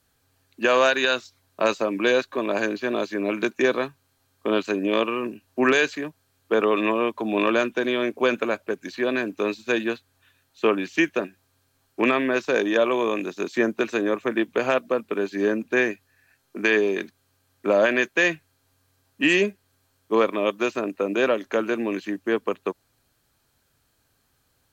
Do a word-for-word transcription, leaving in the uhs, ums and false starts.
ya varias asambleas con la Agencia Nacional de Tierra, con el señor Pulesio, pero no, como no le han tenido en cuenta las peticiones, entonces ellos solicitan una mesa de diálogo donde se siente el señor Felipe Jarpa, el presidente de la A N T, y gobernador de Santander, alcalde del municipio de Puerto